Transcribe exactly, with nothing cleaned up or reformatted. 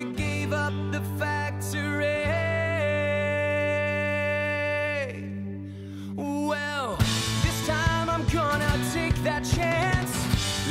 Gave up the factory. Well, this time I'm gonna take that chance.